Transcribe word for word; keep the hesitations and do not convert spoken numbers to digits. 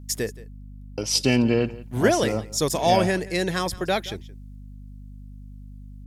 St- Sten did. Really? So it's all yeah. in in-house production.